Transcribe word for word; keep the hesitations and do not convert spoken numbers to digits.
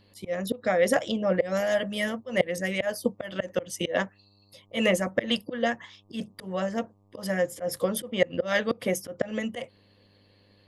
en su cabeza y no le va a dar miedo poner esa idea súper retorcida en esa película y tú vas a, o sea, estás consumiendo algo que es totalmente